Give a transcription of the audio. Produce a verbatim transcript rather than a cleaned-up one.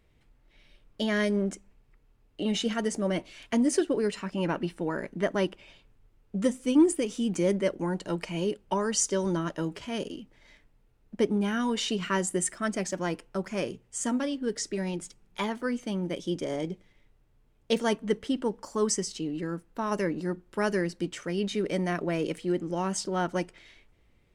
And, you know, she had this moment, and this was what we were talking about before, that like the things that he did that weren't okay are still not okay. But now she has this context of like, okay, somebody who experienced everything that he did, if like the people closest to you, your father, your brothers betrayed you in that way, if you had lost love, like